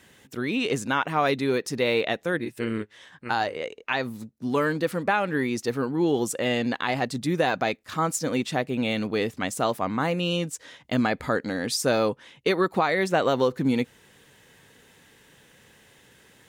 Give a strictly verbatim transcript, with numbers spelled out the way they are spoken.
Three is not how I do it today at thirty-three. Mm-hmm. Uh, I've learned different boundaries, different rules, and I had to do that by constantly checking in with myself on my needs and my partners. So it requires that level of communication.